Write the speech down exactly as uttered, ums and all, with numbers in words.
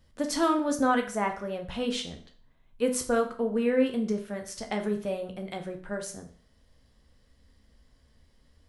The tone was not exactly impatient. It spoke a weary indifference to everything and every person.